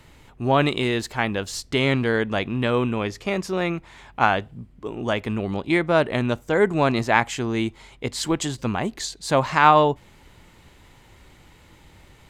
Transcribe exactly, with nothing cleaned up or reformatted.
One is kind of standard, like no noise canceling, uh, like a normal earbud. And the third one is actually, it switches the mics. So how